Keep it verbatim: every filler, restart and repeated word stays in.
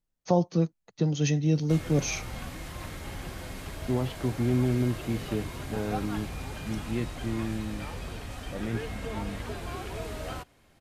falta que temos hoje em dia de leitores. Eu acho que eu vi uma uma notícia ahm, que dizia que, ao menos